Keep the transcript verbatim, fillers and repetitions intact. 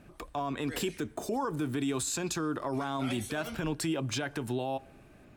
um, and keep the core of the video centered around the death penalty, objective law,